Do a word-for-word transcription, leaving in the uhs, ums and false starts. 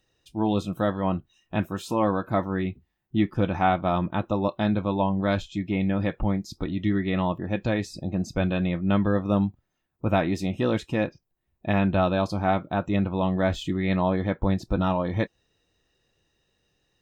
rule isn't for everyone. And for slower recovery, you could have, um, at the lo- end of a long rest, you gain no hit points, but you do regain all of your hit dice and can spend any of number of them without using a healer's kit. And uh, they also have, at the end of a long rest, you regain all your hit points, but not all your hit.